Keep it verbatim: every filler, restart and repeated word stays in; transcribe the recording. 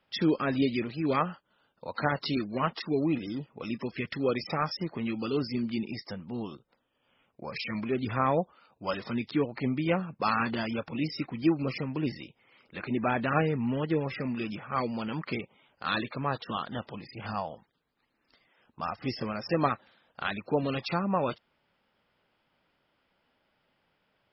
mtu aliyejeruhiwa wakati watu wawili walipofyatua risasi kwenye ubalozi mjini Istanbul. Washambuliaji hao walifanikiwa kukimbia baada ya polisi kujibu mashambulizi, lakini baadaye mmoja wa washambuliaji hao, mwanamke, alikamatwa na polisi hao. Maafisa wanasema alikuwa mwanachama wa